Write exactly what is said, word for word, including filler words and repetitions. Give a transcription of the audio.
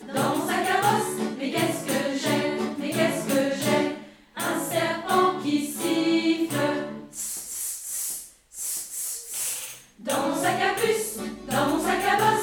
Dans sa carrosse, mais qu'est-ce que j'ai, mais qu'est-ce que j'ai? Un serpent qui siffle. Dans sa capuce, dans mon sac à bosse.